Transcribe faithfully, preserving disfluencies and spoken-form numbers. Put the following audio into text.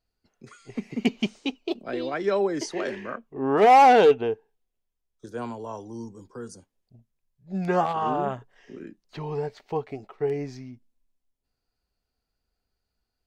Like, why you always sweating, bro? Run! Because they don't allow lube in prison. Nah. Wait. Yo, that's fucking crazy.